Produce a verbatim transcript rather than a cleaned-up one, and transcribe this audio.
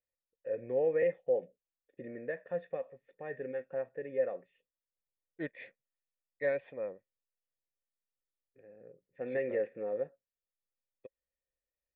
E, No Way Home filminde kaç farklı Spider-Man karakteri yer alır? üç. Gelsin abi. E, Senden Süper. gelsin abi.